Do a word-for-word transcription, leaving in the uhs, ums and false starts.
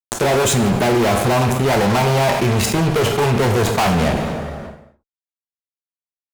registrados en Italia, Francia, Alemania y distintos puntos de España.